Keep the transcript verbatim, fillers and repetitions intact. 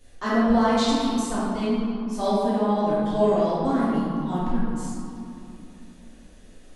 I'm obliged to keep something, sulfidol or chloral, by me on purpose.